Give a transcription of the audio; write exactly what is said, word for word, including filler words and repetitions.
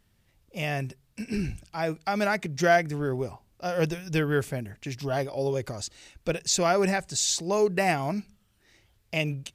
And I I mean, I could drag the rear wheel uh, or the, the rear fender, just drag it all the way across. But so I would have to slow down and